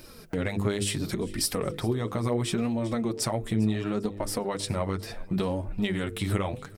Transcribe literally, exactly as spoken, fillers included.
rękojeści do tego pistoletu i okazało się, że można go całkiem nieźle dopasować nawet do niewielkich rąk.